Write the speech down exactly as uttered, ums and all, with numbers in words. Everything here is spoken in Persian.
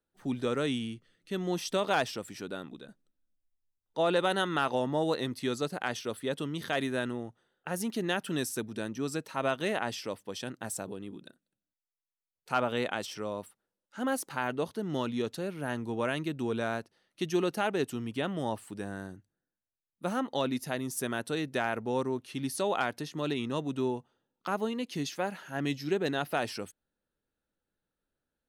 پولدارایی که مشتاق اشرافی شدن بودن. غالباً هم مقاما و امتیازات اشرافیت رو می‌خریدن و از اینکه نتونسته بودن جزء طبقه اشراف باشن عصبانی بودن. طبقه اشراف هم از پرداخت مالیات‌های رنگ و بارنگ دولت که جلوتر بهتون میگم معاف بودن و هم عالی ترین سمت‌های دربار و کلیسا و ارتش مال اینا بود و قوانین کشور همه جوره به نفع اشراف.